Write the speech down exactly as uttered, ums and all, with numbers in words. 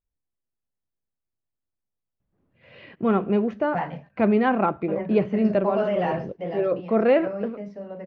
Bueno, me gusta Vale, caminar rápido pues y hacer entonces es un poco intervalos de las, corriendo, de las pero mías. correr, Yo hice solo de